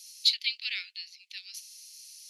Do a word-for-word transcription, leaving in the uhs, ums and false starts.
temporadas, então